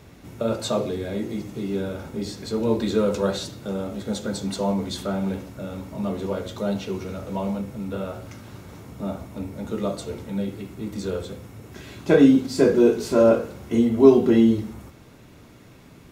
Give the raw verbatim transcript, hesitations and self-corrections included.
Uh, totally, yeah. He, he, uh, he's, it's a well-deserved rest. Uh, he's going to spend some time with his family. Um, I know he's away with his grandchildren at the moment, and, uh, uh, and, and good luck to him. And he, he, he deserves it. Teddy said that uh, he will be